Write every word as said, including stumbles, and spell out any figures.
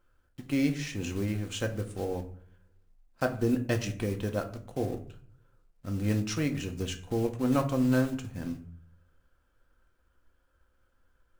The Guiche, as we have said before, had been educated at the court, and the intrigues of this court were not unknown to him.